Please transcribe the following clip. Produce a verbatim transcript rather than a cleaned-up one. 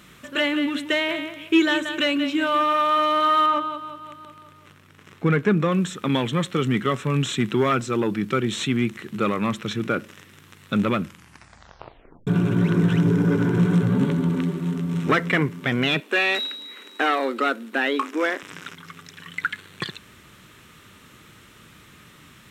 Les prenc vostè i les prenc jo. Connectem, doncs, amb els nostres micròfons situats a l'auditori cívic de la nostra ciutat. Endavant. La campaneta, el got d'aigua...